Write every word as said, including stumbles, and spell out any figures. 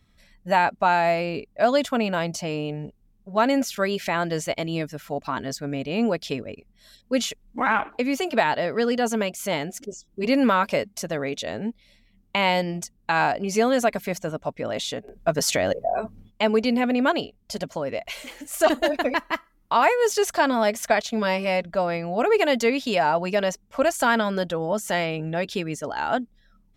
that by early twenty nineteen, one in three founders that any of the four partners were meeting were Kiwi, which, wow, if you think about it, it really doesn't make sense because we didn't market to the region. And uh, New Zealand is like a fifth of the population of Australia, and we didn't have any money to deploy there. So I was just kind of like scratching my head going, what are we going to do here? Are we going to put a sign on the door saying no Kiwis allowed?